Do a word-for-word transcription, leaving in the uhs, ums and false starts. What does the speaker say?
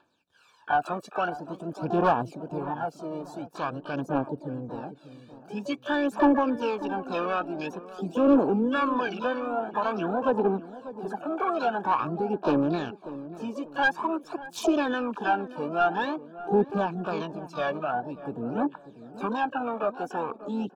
아, 정치권에서도 좀 제대로 아시고 대응하실 수 있지 않을까 하는 생각이 드는데요. 디지털 성범죄에 지금 대응하기 위해서 기존 음란물 이런 거랑 용어가 지금 계속 혼동이 되면 더 안 되기 때문에 디지털 성착취라는 그런 개념을 도입해야 한다 이런 지금 제안이 나오고 있거든요. 전혜연 평론가께서 이